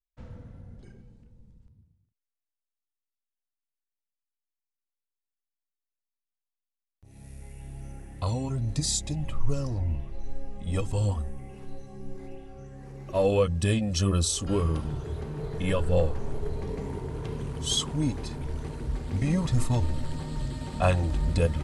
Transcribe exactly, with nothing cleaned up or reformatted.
Our distant realm, Yavon. Our dangerous world, Yavon. Sweet, beautiful, and deadly.